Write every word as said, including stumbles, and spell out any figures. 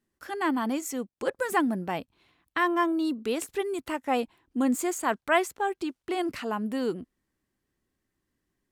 खोनानानै जोबोद मोजां मोनबाय! आं आंनि बेस्ट फ्रेन्डनि थाखाय मोनसे सारप्राइज पार्टि प्लेन खालामदों।